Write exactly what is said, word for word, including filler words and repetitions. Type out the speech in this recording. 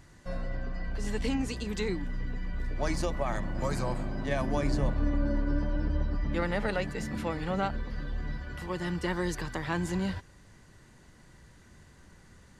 Because of the things that you do. Wise up, Arm. Wise up. Yeah, wise up. You were never like this before, you know that? Before them Devers got their hands on you.